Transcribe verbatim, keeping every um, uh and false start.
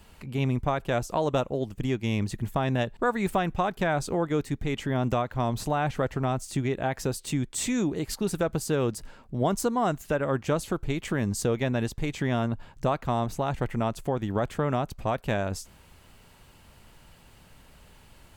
gaming podcast all about old video games. You can find that wherever you find podcasts, or go to patreon.com slash retronauts to get access to two exclusive episodes once a month that are just for patrons. So again, that is patreon.com slash retronauts for the Retronauts podcast.